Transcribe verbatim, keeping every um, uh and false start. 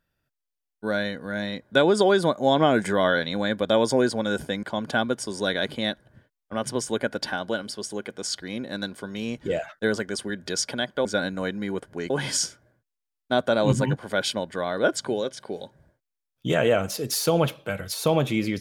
Right, right. That was always one, well, I'm not a drawer anyway, but that was always one of the thing com tablets was like, I can't, I'm not supposed to look at the tablet, I'm supposed to look at the screen, and then for me, yeah, there was like this weird disconnect that annoyed me with Wiggles. Not that I was mm-hmm. like a professional drawer, but that's cool, that's cool. Yeah, yeah, it's it's so much better, it's so much easier